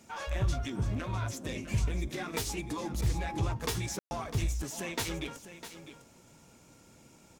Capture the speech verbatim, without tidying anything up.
I am you, namaste. In the galaxy, globes connect like a piece of art. It's the same Indian.